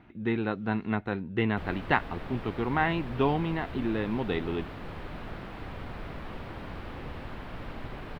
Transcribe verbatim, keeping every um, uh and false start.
della denatalità, al punto che ormai domina il modello del